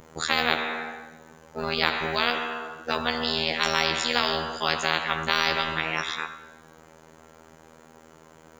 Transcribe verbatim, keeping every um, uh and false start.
แค่แบบเอออยากรู้ว่าเรามันมีอะไรที่เราพอจะทำได้บ้างไหมอะค่ะ